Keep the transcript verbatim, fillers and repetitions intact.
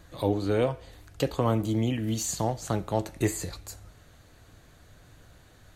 Hauser quatre-vingt-dix mille huit cent cinquante Essert